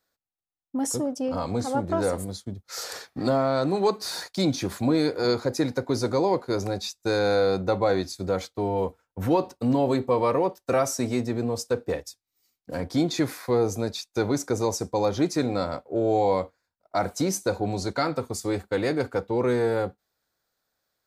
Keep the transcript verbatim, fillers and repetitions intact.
Мы судьи. А, мы а судьи, вопросов? Да, мы судьи. А, ну вот, Кинчев. Мы э, хотели такой заголовок, значит, э, добавить сюда, что вот новый поворот трассы Е девяносто пять. Кинчев, значит, высказался положительно о артистах, о музыкантах, о своих коллегах, которые